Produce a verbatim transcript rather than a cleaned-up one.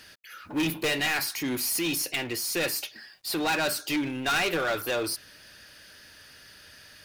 We've been asked to cease and desist, so let us do neither of those